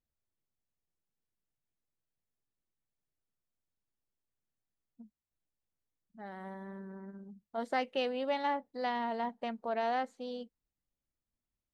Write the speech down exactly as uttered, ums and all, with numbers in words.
Ah, o sea que viven las, la- las temporadas así